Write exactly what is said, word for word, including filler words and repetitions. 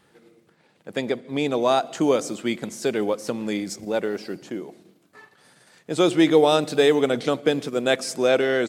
I think it mean a lot to us as we consider what some of these letters are to. And so as we go on today, we're going to jump into the next letter.